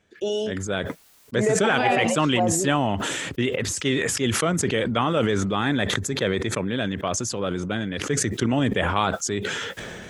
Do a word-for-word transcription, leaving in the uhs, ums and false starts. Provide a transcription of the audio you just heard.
Et exact. Ben, c'est ça la réflexion de l'émission. Et, et ce, qui est, ce qui est le fun, c'est que dans Love is Blind, la critique qui avait été formulée l'année passée sur Love is Blind à Netflix, c'est que tout le monde était hot, tu sais.